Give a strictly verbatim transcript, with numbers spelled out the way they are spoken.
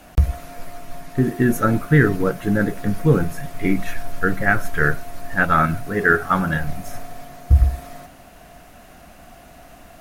It is unclear what genetic influence H. ergaster had on later hominins.